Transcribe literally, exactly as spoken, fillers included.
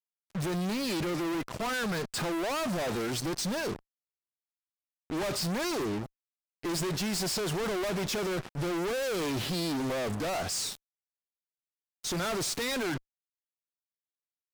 the need or the requirement to love others that's new. What's new is that Jesus says we're to love each other the way he loved us. So now the standard